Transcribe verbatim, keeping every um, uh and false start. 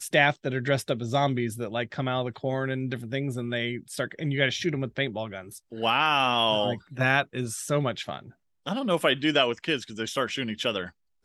staff that are dressed up as zombies that like come out of the corn and different things, and they start, and you got to shoot them with paintball guns. Wow. Like, that is so much fun. I don't know if I do that with kids because they start shooting each other.